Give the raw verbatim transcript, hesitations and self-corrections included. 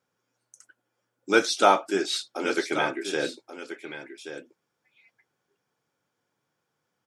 Let's stop this, another Let's commander this, said. Another commander said.